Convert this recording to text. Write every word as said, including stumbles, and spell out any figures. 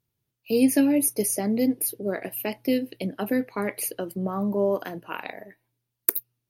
Khazar's descendants were effective in other parts of Mongol Empire.